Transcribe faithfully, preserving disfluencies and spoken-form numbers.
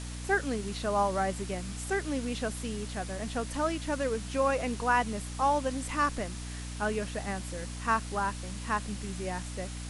Certainly we shall all rise again. Certainly we shall see each other, and shall tell each other with joy and gladness all that has happened, Alyosha answered, half laughing, half enthusiastic.